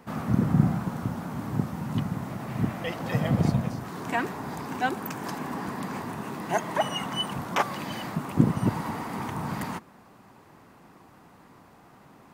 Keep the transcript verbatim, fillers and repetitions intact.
Eet de hermesjes. Kom, kom.